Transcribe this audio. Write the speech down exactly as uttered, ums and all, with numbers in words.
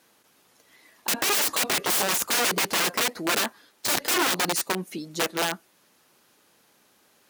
Appena scopre chi si nasconde dietro la creatura, cerca un modo di sconfiggerla.